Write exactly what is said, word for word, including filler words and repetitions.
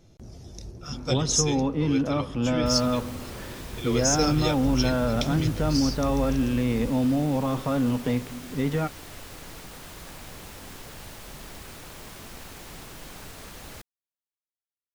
وسوء الأخلاق. يا مولى أنت متولي أمور خلقك، اجعل